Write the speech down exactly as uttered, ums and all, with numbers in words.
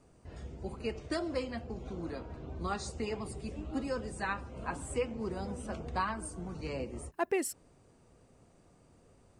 Porque também na cultura nós temos que priorizar a segurança das mulheres. A pesquisa